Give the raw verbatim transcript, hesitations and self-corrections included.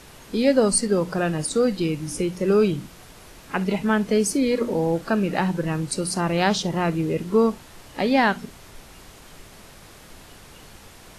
iyadoo sidoo kalena soo jeedisay talooyin. Cabdiraxmaan Taysiir oo ka mid ah barnaamij soo saarayaasha Radio Ergo ayaa